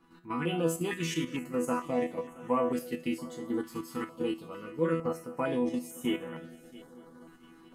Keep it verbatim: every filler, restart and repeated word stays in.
Во время следующей битвы за Харьков в августе тысяча девятьсот сорок третьего на город наступали уже с севера.